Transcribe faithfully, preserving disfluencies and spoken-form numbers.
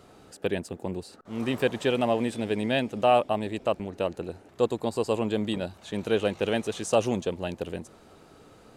experiență în condus. Din fericire n-am avut niciun eveniment, dar am evitat multe altele. Totul constă să ajungem bine și întregi la intervenție și să ajungem la intervenție.